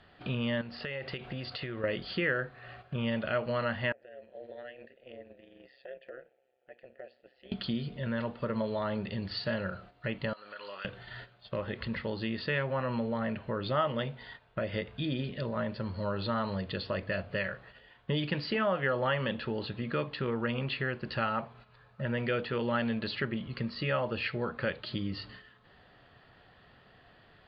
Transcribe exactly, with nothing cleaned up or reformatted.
And say I take these two right here, and I want to have them aligned in the center. I can press the C key, and that'll put them aligned in center, right down the middle of it. So I'll hit Control Z. Say I want them aligned horizontally. If I hit E, it aligns them horizontally, just like that there. Now you can see all of your alignment tools. If you go up to Arrange here at the top, and then go to Align and Distribute, you can see all the shortcut keys.